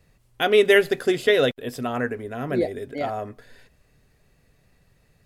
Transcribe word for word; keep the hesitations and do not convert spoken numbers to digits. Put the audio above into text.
I mean, there's the cliche, like, it's an honor to be nominated. Yeah, yeah. Um,